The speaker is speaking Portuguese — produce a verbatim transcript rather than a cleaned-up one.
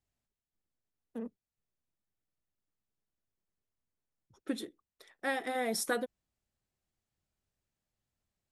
Podia. É, é, Estado.